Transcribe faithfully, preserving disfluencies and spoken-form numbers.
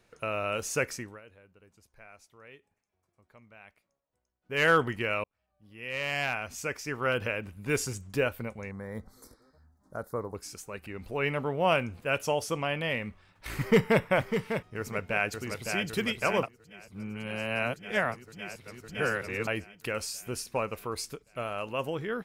uh, sexy redhead that I just passed, right? I'll come back. There we go. Yeah, sexy redhead. This is definitely me. That photo looks just like you. Employee number one. That's also my name. Here's my badge. Please proceed to the elevator. Nah, yeah. I guess this is probably the first uh, level here.